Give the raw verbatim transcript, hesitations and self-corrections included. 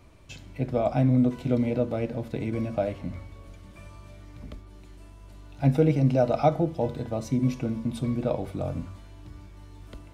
etwa hundert Kilometer weit auf der Ebene reichen. Ein völlig entleerter Akku braucht etwa sieben Stunden zum Wiederaufladen.